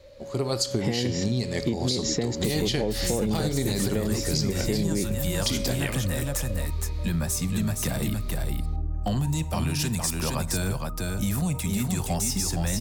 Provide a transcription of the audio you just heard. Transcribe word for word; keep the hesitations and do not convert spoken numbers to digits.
U Hrvatskoj više nije neko osobito umijeće, a ili ne treba prikazivati čitanjem. Le massif du Macaï. Emmené par le jeune explorateur, ils vont étudier durant six semaines